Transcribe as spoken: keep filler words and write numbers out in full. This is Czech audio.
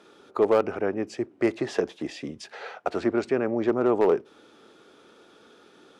kovat hranici pět set tisíc a to si prostě nemůžeme dovolit.